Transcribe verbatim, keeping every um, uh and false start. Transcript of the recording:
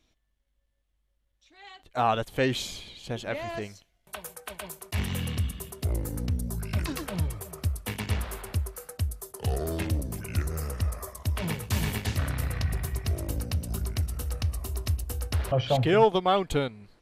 Ah, that face says everything. Yes. Kill the mountain.